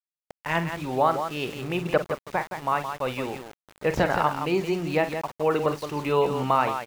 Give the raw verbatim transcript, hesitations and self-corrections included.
and the one A may be the perfect mic for you. It's an amazing yet affordable studio mic